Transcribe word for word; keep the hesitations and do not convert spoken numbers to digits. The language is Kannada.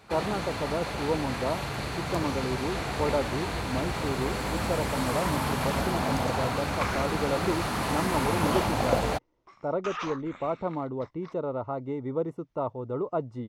ಕರ್ನಾಟಕದ ಶಿವಮೊಗ್ಗ, ಚಿಕ್ಕಮಗಳೂರು, ಕೊಡಗು, ಮೈಸೂರು, ಉತ್ತರ ಕನ್ನಡ ಮತ್ತು ದಕ್ಷಿಣ ಕನ್ನಡದ ದಟ್ಟ ಕಾಡುಗಳಲ್ಲಿ ನಮ್ಮವರು ನೆಲೆಸಿದ್ದಾರೆ. ತರಗತಿಯಲ್ಲಿ ಪಾಠ ಮಾಡುವ ಟೀಚರರ ಹಾಗೆ ವಿವರಿಸುತ್ತಾ ಹೋದಳು ಅಜ್ಜಿ.